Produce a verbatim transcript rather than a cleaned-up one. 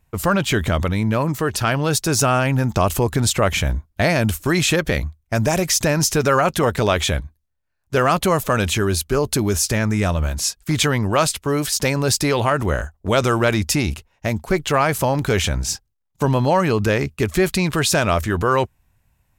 A furniture company known for timeless design and thoughtful construction, and free shipping, and that extends to their outdoor collection. Their outdoor furniture is built to withstand the elements, featuring rust-proof stainless steel hardware, weather-ready teak, and quick-dry foam cushions. For Memorial Day, get fifteen percent off your Burrow